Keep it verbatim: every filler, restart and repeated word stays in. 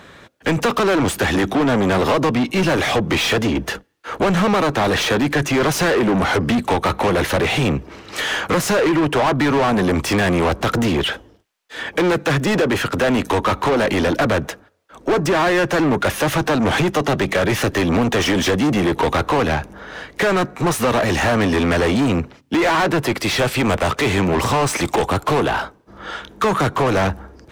انتقل المستهلكون من الغضب إلى الحب الشديد، وانهمرت على الشركة رسائل محبي كوكاكولا الفرحين، رسائل تعبر عن الامتنان والتقدير. إن التهديد بفقدان كوكاكولا إلى الأبد، والدعاية المكثفة المحيطة بكارثة المنتج الجديد لكوكاكولا كانت مصدر إلهام للملايين لإعادة اكتشاف مذاقهم الخاص لكوكاكولا. كوكاكولا